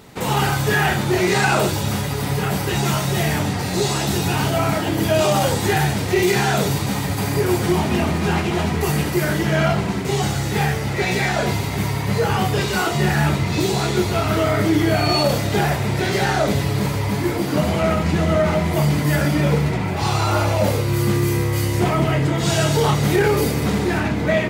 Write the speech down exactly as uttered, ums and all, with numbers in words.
What's next to you? Just a goddamn. What's the matter to you? What's next to you? You call me a faggot, I fucking dare you. What's next to you? Something goddamn. What's the matter to you? What's next to you? You call her a killer, I fucking dare you. Oh! Starlight to live, fuck you! That bitch!